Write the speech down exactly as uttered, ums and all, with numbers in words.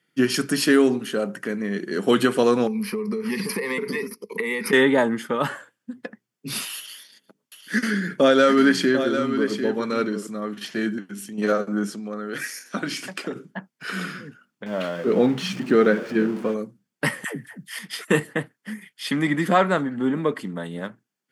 Yaşıtı şey olmuş artık hani hoca falan olmuş orada. Yaşıtı emekli E Y T'ye gelmiş falan. Hala böyle şey hala böyle şey babanı arıyorsun abi şey diyorsun ya diyorsun bana bir harçlık on kişilik öğrenci falan. Şimdi gidip harbiden bir bölüm bakayım ben ya.